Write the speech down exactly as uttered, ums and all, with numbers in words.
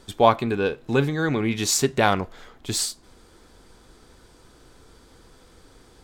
Just walk into the living room and we just sit down, just